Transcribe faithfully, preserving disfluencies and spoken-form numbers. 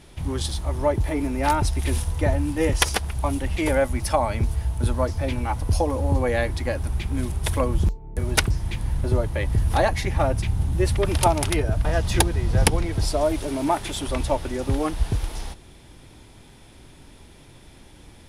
was just a right pain in the ass, because getting this under here every time was a right pain, and I had to pull it all the way out to get the new clothes. It was, it was a right pain. I actually had this wooden panel here. I had two of these. I had one either side, and my mattress was on top of the other one.